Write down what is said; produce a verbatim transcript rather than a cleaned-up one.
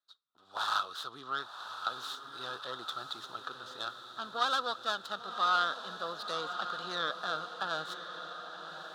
Wow. So we were, I was, yeah, early twenties. My goodness, yeah. And while I walked down Temple Bar in those days, I could hear a, a